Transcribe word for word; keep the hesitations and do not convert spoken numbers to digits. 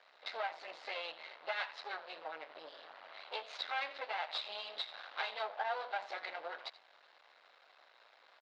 to us and say, that's where we want to be. It's time for that change. I know all of us are going to work together.